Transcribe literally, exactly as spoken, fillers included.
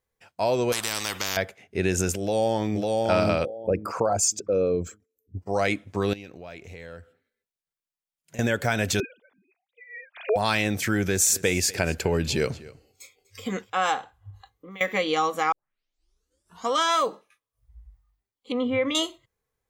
all the way down their back. It is this long, long, uh, like crest of bright, brilliant white hair. And they're kind of just flying through this space kind of towards you. Can, uh, Mirka yells out, "Hello? Can you hear me?"